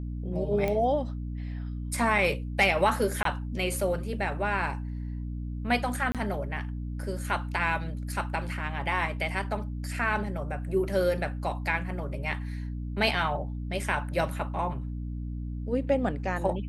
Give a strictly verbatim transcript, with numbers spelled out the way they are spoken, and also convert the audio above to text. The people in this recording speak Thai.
โอ้งงไหม ใช่แต่ว่าคือขับในโซนที่แบบว่าไม่ต้องข้ามถนนอะคือขับตามขับตามทางอะได้แต่ถ้าต้องข้ามถนนแบบยูเทิร์นแบบเกาะกลางถนนอย่างเงี้ยไม่เอาไม่ขับยอมขับอ้อมอุ้ยเป็นเหมือนกันเพราะนี่